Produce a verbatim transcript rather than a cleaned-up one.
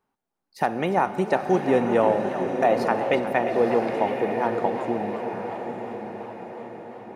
ฉันไม่อยากที่จะพูดเยินยอแต่ฉันเป็นแฟนตัวยงของผลงานของคุณ